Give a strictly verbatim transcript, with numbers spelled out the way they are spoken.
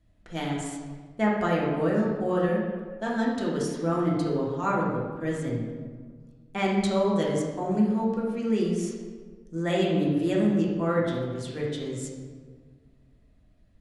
Pass. That by a royal order, the hunter was thrown into a horrible prison and told that his only hope of release lay in revealing the origin of his riches.